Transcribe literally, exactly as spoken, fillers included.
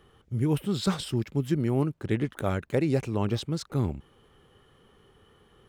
مےٚ اوس نہٕ زانٛہہ سوچمت ز میون کریڈٹ کارڈ کرِ یتھ لانجس منٛز کٲم۔